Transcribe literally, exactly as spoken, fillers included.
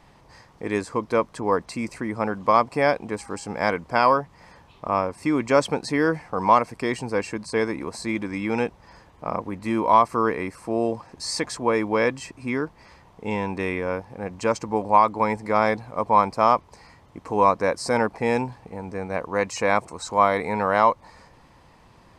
It is hooked up to our T three hundred Bobcat just for some added power. Uh, a few adjustments here, or modifications I should say, that you'll see to the unit. Uh, we do offer a full six-way wedge here and a, uh, an adjustable log length guide up on top. You pull out that center pin and then that red shaft will slide in or out.